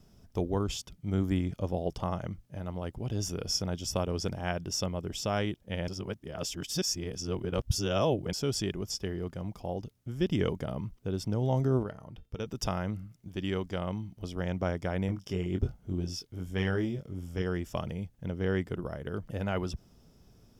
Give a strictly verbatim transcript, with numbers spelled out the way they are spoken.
the worst movie of all time. And I'm like, what is this? And I just thought it was an ad to some other site. And associated with stereo gum called Video Gum that is no longer around. But at the time, Video Gum was ran by a guy named Gabe, who is very, very funny and a very good writer. And I was